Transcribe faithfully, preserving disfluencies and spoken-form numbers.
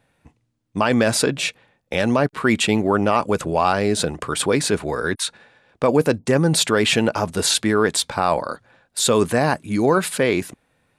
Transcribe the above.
My message and my preaching were not with wise and persuasive words, but with a demonstration of the Spirit's power, so that your faith